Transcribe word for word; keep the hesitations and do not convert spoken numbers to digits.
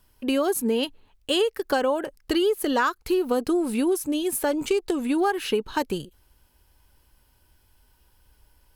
વિડિયોઝને એક કરોડ ત્રીસ લાખથી વધુ વ્યૂઝની સંચિત વ્યૂઅરશિપ હતી.